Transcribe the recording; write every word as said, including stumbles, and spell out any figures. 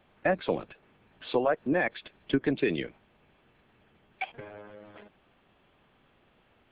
Excellent. Select Next to continue.